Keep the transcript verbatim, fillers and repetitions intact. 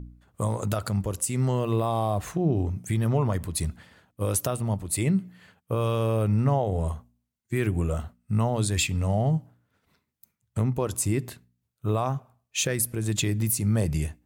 Dacă împărțim la... Fu, vine mult mai puțin. Stați numai puțin. nouă virgulă nouăzeci și nouă împărțit la șaisprezece ediții medie.